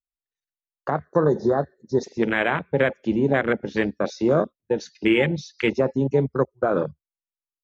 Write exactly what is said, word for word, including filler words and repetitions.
Cap col·legiat gestionarà per adquirir la representació dels clients que ja tinguen procurador.